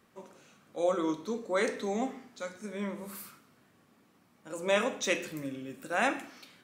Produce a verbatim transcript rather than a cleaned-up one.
олиото, което, чакайте да видим, в размер от четири милилитра.